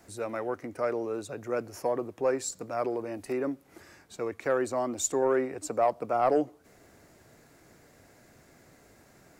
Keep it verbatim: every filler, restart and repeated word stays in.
So my working title is I Dread the Thought of the Place, The Battle of Antietam. So it carries on the story. It's about the battle.